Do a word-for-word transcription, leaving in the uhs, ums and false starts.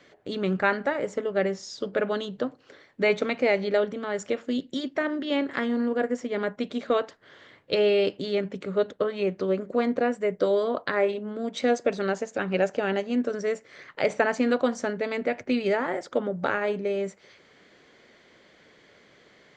y me encanta, ese lugar es súper bonito. De hecho, me quedé allí la última vez que fui y también hay un lugar que se llama Tiki Hut. Eh, y en Tiki Hut, oye, tú encuentras de todo, hay muchas personas extranjeras que van allí, entonces están haciendo constantemente actividades como bailes,